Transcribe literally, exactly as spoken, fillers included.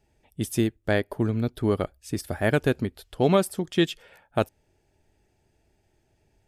ist sie bei Culum Natura. Sie ist verheiratet mit Thomas Zugcic, hat